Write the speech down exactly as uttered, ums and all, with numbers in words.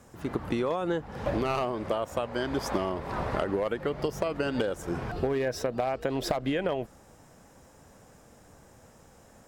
Fica pior, né? Não, não tava sabendo disso não. Agora que eu tô sabendo dessa. Oi, essa data eu não sabia não.